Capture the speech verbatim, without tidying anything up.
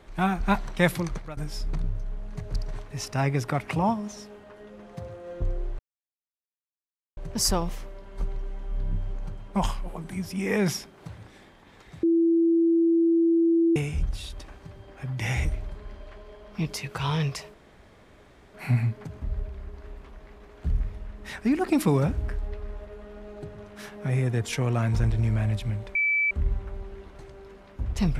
Ah, ah, careful, brothers. This tiger's got claws. Piss off. Oh, all these years. Aged a day. You're too kind. Are you looking for work? I hear that Shoreline's under new management. Temporary.